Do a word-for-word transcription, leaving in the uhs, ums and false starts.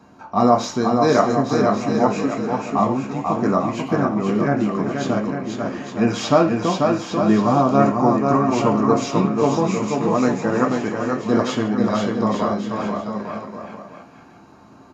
alla stendera frontera su Moshe a un tipo que la víspera no era ni comisario. El salto le va a dar control sobre los cinco mozos que van a encargarse de la seguridad de Torra.